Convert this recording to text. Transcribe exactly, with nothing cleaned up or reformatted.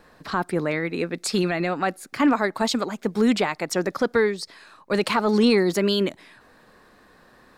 popularity of a team? I know it's kind of a hard question, but like the Blue Jackets or the Clippers or the Cavaliers, I mean,